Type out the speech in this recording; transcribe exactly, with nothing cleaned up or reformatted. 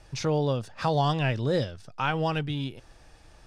control of how long I live. I want to be